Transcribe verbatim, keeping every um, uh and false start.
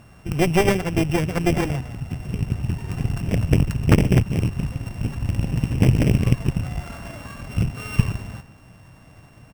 Video yan, naka-video, naka-video na.